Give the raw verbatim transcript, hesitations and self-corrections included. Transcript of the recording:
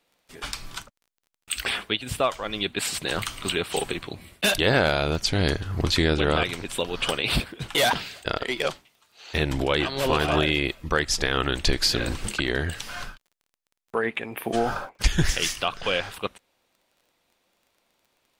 We can start running Abyssus now, because we have four people. Yeah, that's right. Once you guys when are up. Magum hits level twenty. yeah, yeah, there you go. And White finally high. breaks down and takes some yeah. gear. Breaking fool. Hey, Duckware. I've got